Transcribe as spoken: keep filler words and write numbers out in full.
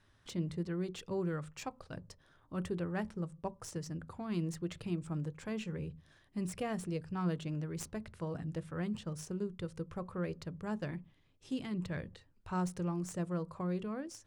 to the rich odor of chocolate, or to the rattle of boxes and coins which came from the treasury, and scarcely acknowledging the respectful and deferential salute of the procurator brother, he entered, passed along several corridors,